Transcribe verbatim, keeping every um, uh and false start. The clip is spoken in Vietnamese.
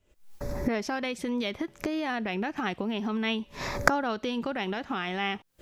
Rồi sau đây xin giải thích cái đoạn đối thoại của ngày hôm nay. Câu đầu tiên của đoạn đối thoại là: